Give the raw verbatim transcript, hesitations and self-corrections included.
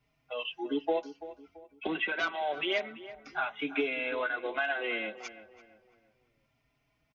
su grupo, funcionamos bien, así que bueno, con ganas de